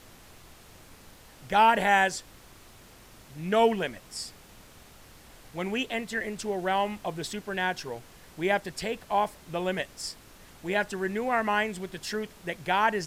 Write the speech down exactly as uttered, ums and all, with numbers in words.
God has no limits. When we enter into a realm of the supernatural, we have to take off the limits. We have to renew our minds with the truth that God is